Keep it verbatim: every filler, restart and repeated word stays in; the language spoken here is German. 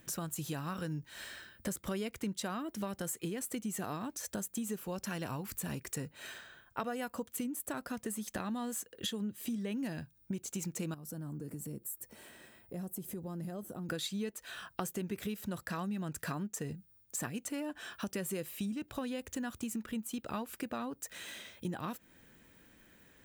zwanzig Jahren. Das Projekt im Chart war das erste dieser Art, das diese Vorteile aufzeigte. Aber Jakob Zinstag hatte sich damals schon viel länger mit diesem Thema auseinandergesetzt. Er hat sich für One Health engagiert, als den Begriff noch kaum jemand kannte. Seither hat er sehr viele Projekte nach diesem Prinzip aufgebaut. In Afrika